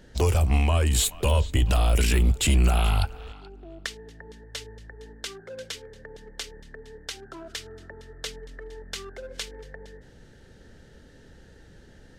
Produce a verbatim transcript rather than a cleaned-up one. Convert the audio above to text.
A mais top da Argentina.